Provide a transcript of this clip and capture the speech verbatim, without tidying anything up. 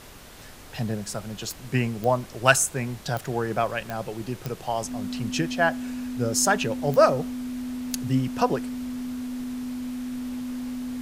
pandemic stuff and it just being one less thing to have to worry about right now. But we did put a pause on Team Chit Chat, the sideshow, although the public